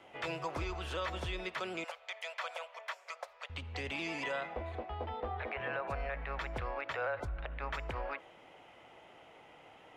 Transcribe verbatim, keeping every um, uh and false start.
Nunca fui abusado, si mi coño no te tengo coño, petiterira. I get it, I wanna do it, do it, uh, I do it, do it.